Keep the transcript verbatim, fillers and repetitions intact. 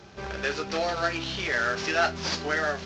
And there's a door right here. See that square of